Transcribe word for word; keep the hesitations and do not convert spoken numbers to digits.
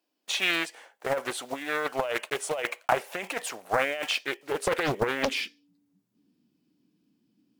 cheese. They have this weird, like, it's like, I think it's ranch. It, it's like a ranch